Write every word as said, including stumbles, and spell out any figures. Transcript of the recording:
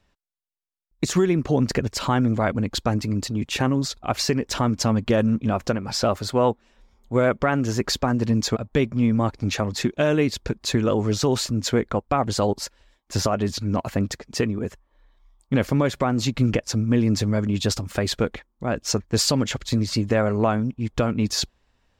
It's really important to get the timing right when expanding into new channels. I've seen it time and time again. You know, I've done it myself as well, where a brand has expanded into a big new marketing channel too early, to put too little resource into it, got bad results, decided it's not a thing to continue with. You know, for most brands, you can get to millions in revenue just on Facebook, right? So there's so much opportunity there alone. You don't need to